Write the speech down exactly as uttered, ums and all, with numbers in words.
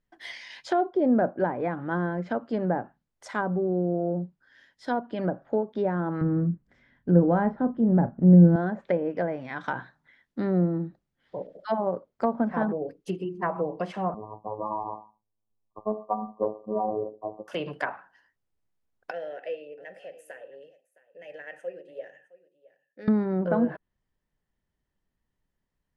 ชอบกินแบบหลายอย่างมาก ชอบกินแบบชาบู ชอบกินแบบพวกยำ หรือว่าชอบกินแบบเนื้อสเต็ก อะไรอย่างเงี้ยค่ะ อืม โอ้ ก็ ก็ค่อนข้าง ชาบู จริง ๆ ชาบูก็ชอบ ครีมกับ เอ่อ ไอ้น้ำแข็งใสในร้านเขาอยู่ดีอะ อืม เอต้อง อ